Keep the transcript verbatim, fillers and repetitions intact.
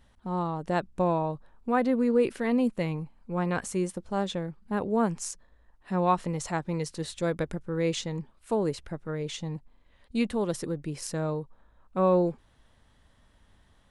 Ah, that ball! Why did we wait for anything? Why not seize the pleasure at once? How often is happiness destroyed by preparation, foolish preparation? You told us it would be so. Oh,